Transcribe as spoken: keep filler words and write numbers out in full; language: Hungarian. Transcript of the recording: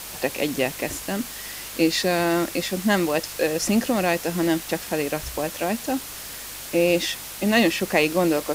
egyel kezdtem, és, és ott nem volt szinkron rajta, hanem csak felirat volt rajta, és én nagyon sokáig gondolkodtam